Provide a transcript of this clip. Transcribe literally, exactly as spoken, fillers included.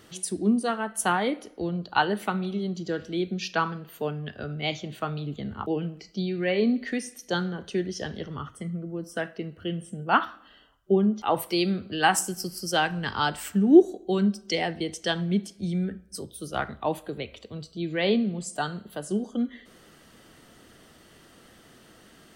Zu unserer Zeit, und alle Familien, die dort leben, stammen von äh, Märchenfamilien ab. Und die Rain küsst dann natürlich an ihrem achtzehnten Geburtstag den Prinzen wach, und auf dem lastet sozusagen eine Art Fluch, und der wird dann mit ihm sozusagen aufgeweckt. Und die Rain muss dann versuchen,